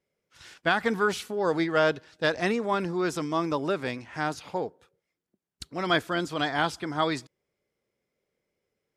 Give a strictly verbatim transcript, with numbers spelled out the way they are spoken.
Back in verse four, we read that anyone who is among the living has hope. One of my friends, when I ask him how he's